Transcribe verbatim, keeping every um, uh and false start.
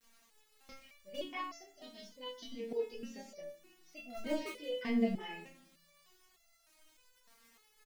The absence of a such reporting system significantly undermined